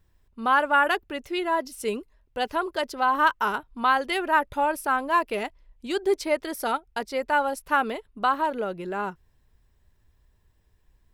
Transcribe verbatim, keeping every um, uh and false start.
मारवाड़क पृथ्वीराज सिंह प्रथम कचवाहा आ मालदेव राठौर साँगाकेँ युद्ध क्षेत्रसँ अचेतावस्थामे बाहर लऽ गेलाह।